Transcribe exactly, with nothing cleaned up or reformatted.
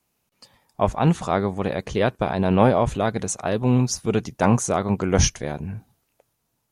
Auf Anfrage wurde erklärt, bei einer Neuauflage des Albums würde die Danksagung gelöscht werden.